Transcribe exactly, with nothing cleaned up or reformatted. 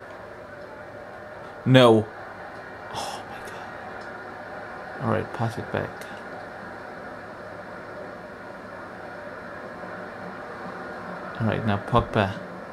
No. Oh my god. Alright, pass it back. Alright, now Pogba.